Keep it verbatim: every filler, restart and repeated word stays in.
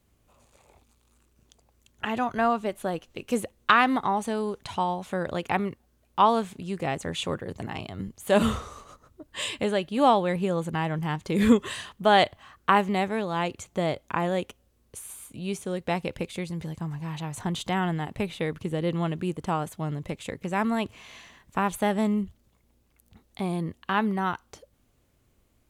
I don't know if it's like, because I'm also tall for, like, I'm, all of you guys are shorter than I am. So it's like, you all wear heels and I don't have to. But I've never liked that. I like used to look back at pictures and be like, oh my gosh, I was hunched down in that picture because I didn't want to be the tallest one in the picture. Because I'm like five seven and I'm not